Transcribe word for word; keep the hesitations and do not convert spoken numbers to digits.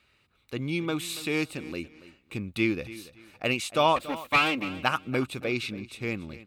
then you most certainly can do this. And it starts with finding that motivation internally.